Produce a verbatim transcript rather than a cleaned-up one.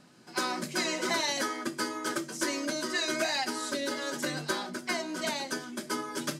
I could head a single direction until I am dead.